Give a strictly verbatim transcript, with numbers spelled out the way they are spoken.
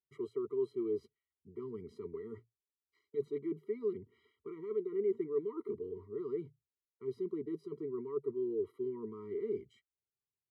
social circles who is going somewhere. It's a good feeling, but I haven't done anything remarkable, really. I simply did something remarkable for my age.